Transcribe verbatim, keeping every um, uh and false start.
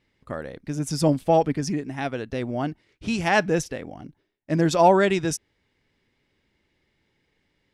card ape because it's his own fault because he didn't have it at day one. He had this day one. And there's already this